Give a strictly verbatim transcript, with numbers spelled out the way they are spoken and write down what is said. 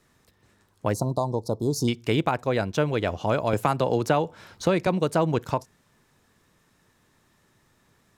衛生當局就表示，幾百個人將會由海外返到澳洲，所以今個週末確